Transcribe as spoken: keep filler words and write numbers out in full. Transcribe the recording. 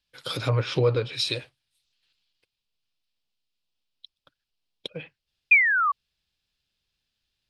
和他们说的这些。对。